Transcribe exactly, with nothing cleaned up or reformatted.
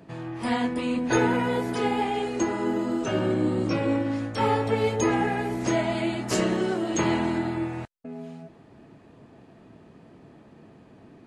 Happy birthday, ooh, happy birthday to you.